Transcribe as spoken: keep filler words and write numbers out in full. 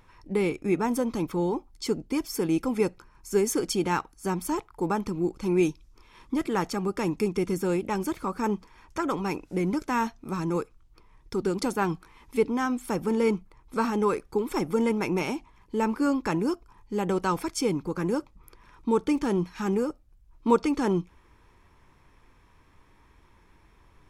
để Ủy ban nhân dân thành phố trực tiếp xử lý công việc dưới sự chỉ đạo, giám sát của Ban Thường vụ Thành ủy, nhất là trong bối cảnh kinh tế thế giới đang rất khó khăn, tác động mạnh đến nước ta và Hà Nội. Thủ tướng cho rằng Việt Nam phải vươn lên và Hà Nội cũng phải vươn lên mạnh mẽ, làm gương cả nước, là đầu tàu phát triển của cả nước. Một tinh thần Hà nước, một tinh thần